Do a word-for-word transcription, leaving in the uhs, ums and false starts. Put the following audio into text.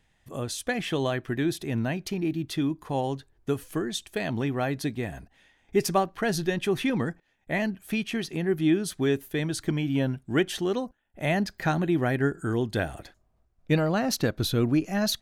a special I produced in nineteen eighty-two called The First Family Rides Again. It's about presidential humor and features interviews with famous comedian Rich Little and comedy writer Earl Dowd. In our last episode, we asked